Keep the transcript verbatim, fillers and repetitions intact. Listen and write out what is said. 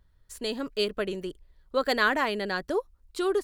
స్నేహం ఏర్పడింది. ఒకనాడాయన నాతో, చూడు